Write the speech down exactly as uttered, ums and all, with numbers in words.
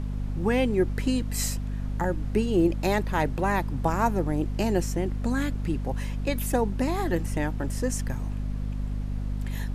when your peeps are being anti-black, bothering innocent black people. It's so bad in San Francisco.